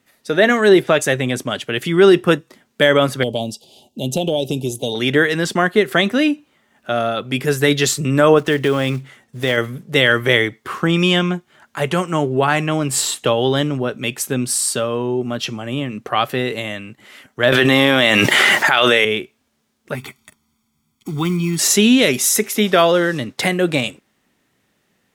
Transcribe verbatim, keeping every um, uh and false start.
So they don't really flex, I think, as much. But if you really put bare bones to bare bones, Nintendo, I think, is the leader in this market, frankly, uh, because they just know what they're doing. They're they're very premium. I don't know why no one's stolen what makes them so much money and profit and revenue and how they, like, when you see a sixty dollars Nintendo game